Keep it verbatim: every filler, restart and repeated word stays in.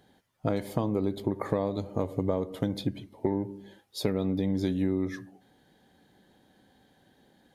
I found a little crowd of about twenty people surrounding the usual.